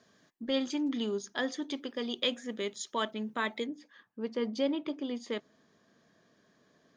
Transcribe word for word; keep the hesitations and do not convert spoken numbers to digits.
Belgian blues also typically exhibit spotting patterns which are genetically separate.